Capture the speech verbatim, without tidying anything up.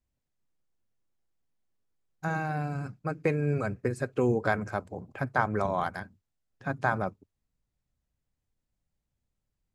อ่ามันเป็นเหมือนเป็นศัตรูกันครับผมถ้าตามรอนะถ้าตามแบบ